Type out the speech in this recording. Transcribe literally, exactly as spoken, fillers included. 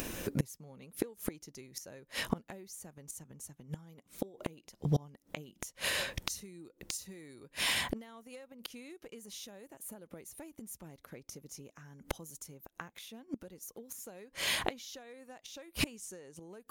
this morning, feel free to do so on oh seven seven seven nine four eight one eight two two. Now, the Urban Cube is a show that celebrates faith-inspired creativity and positive action, but it's also a show that showcases local